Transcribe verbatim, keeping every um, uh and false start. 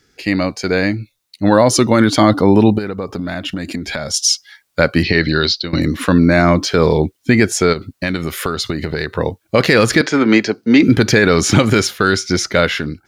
came out today. And we're also going to talk a little bit about the matchmaking tests that Behavior is doing from now till, I think it's the end of the first week of April. Okay, let's get to the meat, meat and potatoes of this first discussion.